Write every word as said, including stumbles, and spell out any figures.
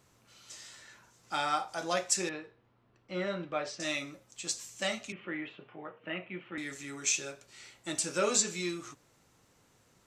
Uh, I'd like to end by saying just thank you for your support, thank you for your viewership, and to those of you who